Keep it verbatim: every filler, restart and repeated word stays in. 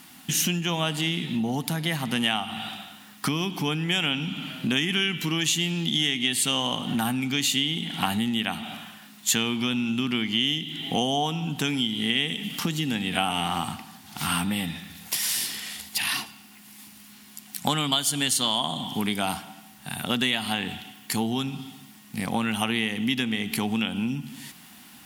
순종하지 못하게 하더냐? 그 권면은 너희를 부르신 이에게서 난 것이 아니니라. 적은 누룩이 온 덩이에 퍼지느니라. 아멘. 자, 오늘 말씀에서 우리가 얻어야 할 교훈, 오늘 하루의 믿음의 교훈은